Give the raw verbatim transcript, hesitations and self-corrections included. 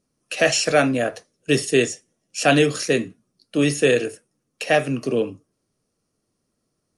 Cellraniad, Ruffydd, Llanuwchllyn, Dwyffurf, Cefngrwm.